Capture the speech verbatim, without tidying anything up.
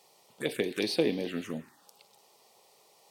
Perfeito, é isso aí mesmo, João.